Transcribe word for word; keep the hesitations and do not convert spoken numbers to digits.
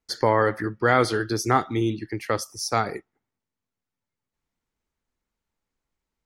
bar of your browser does not mean you can trust the site.